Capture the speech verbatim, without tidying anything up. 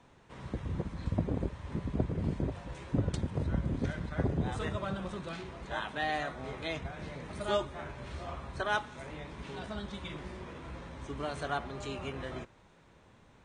Masuk kapan masuk kan? Ada, oke. Masuk. Serap. Asal chicken. Super serap chicken tadi.